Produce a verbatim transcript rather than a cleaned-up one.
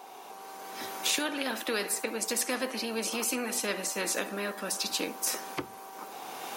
Shortly afterwards, it was discovered that he was using the services of male prostitutes.